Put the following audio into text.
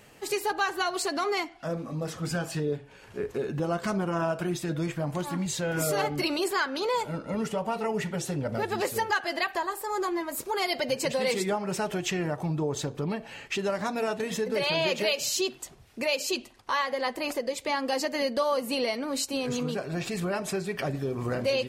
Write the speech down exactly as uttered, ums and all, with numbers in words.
Știi să bați la ușă, domne? Mă scuzați, de la camera trei sute doisprezece am fost trimis să... Să trimiți la mine? Nu știu, a patra ușă pe stânga. Pe, pe stânga, pe dreapta, lasă-mă, domne, spune repede ce Știți, dorești. Eu am lăsat o cerere acum două săptămâni și de la camera trei sute doisprezece... Gre, greșit, greșit. Aia de la trei sute doisprezece e angajată de două zile, nu știe nimic. Scuza, știți, vreau să zic, adică vreau De să